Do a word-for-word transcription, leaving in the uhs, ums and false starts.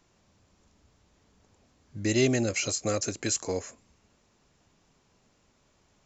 беременна в шестнадцать песков